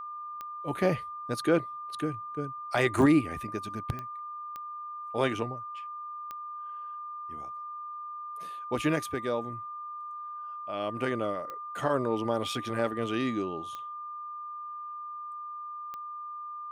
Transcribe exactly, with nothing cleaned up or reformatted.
Okay, that's good. That's good. Good. I agree. I think that's a good pick. Well, thank you so much. You're welcome. What's your next pick, Elvin? Uh, I'm taking the Cardinals minus six and a half against the Eagles.